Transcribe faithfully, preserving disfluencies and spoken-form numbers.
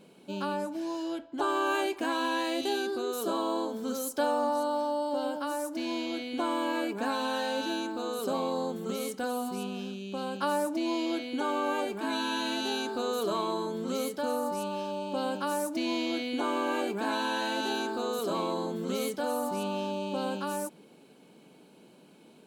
I would not guidance of the stars, but I would not guidance of the stars, but I would not creep along the stars, but I would not guide along the stars, but I